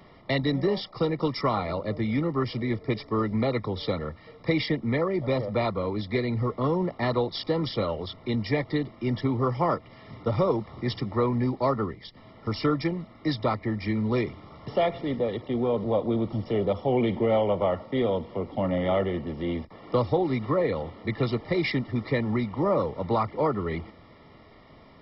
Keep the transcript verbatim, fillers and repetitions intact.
And in this clinical trial at the University of Pittsburgh Medical Center, patient Mary Beth Babo is getting her own adult stem cells injected into her heart. The hope is to grow new arteries. Her surgeon is Doctor June Lee. It's actually, the, if you will, what we would consider the holy grail of our field for coronary artery disease. The holy grail because a patient who can regrow a blocked artery